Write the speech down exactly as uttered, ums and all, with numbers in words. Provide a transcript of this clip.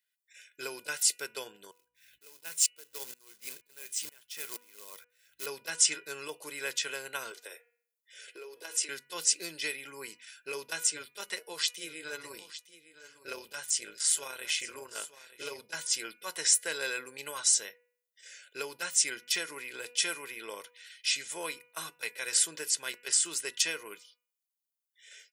Lăudați pe Domnul, lăudați pe Domnul din înălțimea cerurilor, lăudați-L în locurile cele înalte. Lăudați-L toți îngerii Lui, lăudați-L toate oștirile Lui, lăudați-L soare și lună, lăudați-L toate stelele luminoase, lăudați-L cerurile cerurilor și voi, ape care sunteți mai pe sus de ceruri.